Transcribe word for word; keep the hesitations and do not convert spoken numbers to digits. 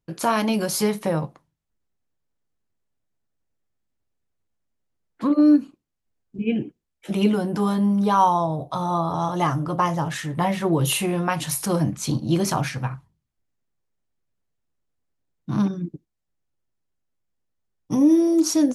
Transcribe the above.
在那个 Sheffield。嗯，离离伦敦要呃两个半小时，但是我去曼彻斯特很近，一个小时吧。嗯嗯，现